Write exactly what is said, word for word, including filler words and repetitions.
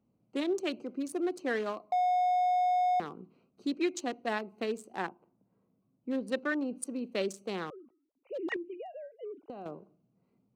Then take your piece of material down. Keep your chip bag face up. Your zipper needs to be face down. So,